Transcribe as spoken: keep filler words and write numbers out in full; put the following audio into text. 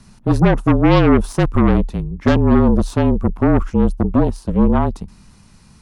is not the woe of separating generally in the same proportion as the bliss of uniting.